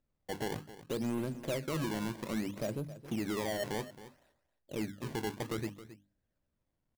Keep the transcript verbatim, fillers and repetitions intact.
En unas casas, digamos, o en mi casa, si yo llegara a agarrar el piso de papel,